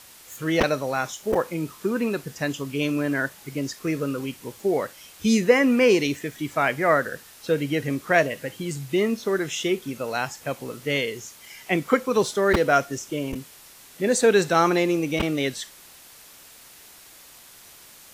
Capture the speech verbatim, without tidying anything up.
three out of the last four, including the potential game winner against Cleveland the week before. He then made a fifty-five yarder, so to give him credit, but he's been sort of shaky the last couple of days. And quick little story about this game. Minnesota's dominating the game. They had